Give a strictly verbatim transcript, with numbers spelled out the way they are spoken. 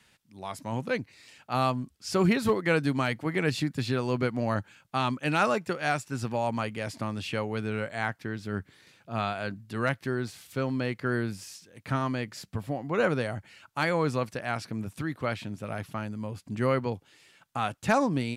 lost my whole thing. Um, so here's what we're going to do, Mike. We're going to shoot the shit a little bit more. Um, and I like to ask this of all my guests on the show, whether they're actors or uh, directors, filmmakers, comics, perform, whatever they are. I always love to ask them the three questions that I find the most enjoyable. Uh, tell me